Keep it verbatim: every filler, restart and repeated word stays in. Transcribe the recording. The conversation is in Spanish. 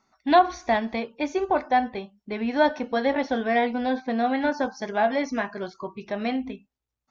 No obstante, es importante, debido a que puede resolver algunos fenómenos observables macroscópicamente.